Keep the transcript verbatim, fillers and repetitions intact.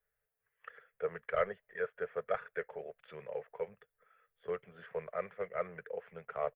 Damit gar nicht erst der Verdacht der Korruption aufkommt, sollten Sie von Anfang an mit offenen Karten